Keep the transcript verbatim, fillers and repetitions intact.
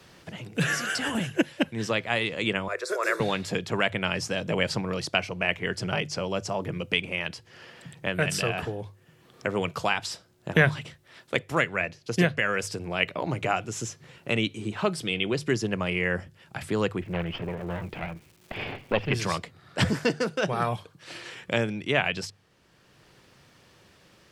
What is he doing? And he's like, I, you know, I just want everyone to to recognize that that we have someone really special back here tonight. So let's all give him a big hand. And that's then, so uh, cool. Everyone claps. And yeah. I'm like, like bright red, just yeah. embarrassed and like, oh my God, this is. And he he hugs me and he whispers into my ear, I feel like we've known each other a long time. Let's get drunk. Wow. And yeah, I just.